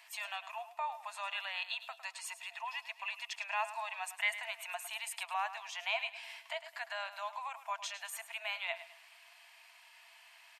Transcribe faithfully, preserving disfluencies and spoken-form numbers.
Opoziciona grupa upozorila je ipak da će se pridružiti političkim razgovorima s predstavnicima sirijske vlade u Ženevi tek kada dogovor počne da se primenjuje.